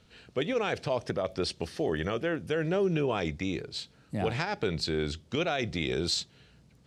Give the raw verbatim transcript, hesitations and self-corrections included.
But you and I have talked about this before. You know, there, there are no new ideas. Yeah. What happens is good ideas